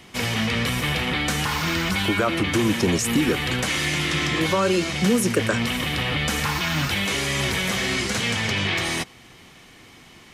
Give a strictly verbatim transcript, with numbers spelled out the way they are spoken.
Когато думите не стигат, говори музиката.